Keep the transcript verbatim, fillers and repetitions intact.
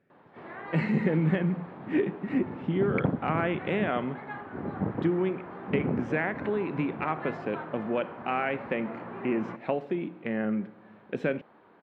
And then here I am doing exactly the opposite of what I think is healthy and essential.